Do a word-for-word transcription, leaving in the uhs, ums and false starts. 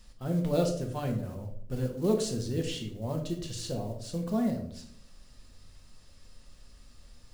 I'm blessed if I know, but it looks as if she wanted to sell some clams.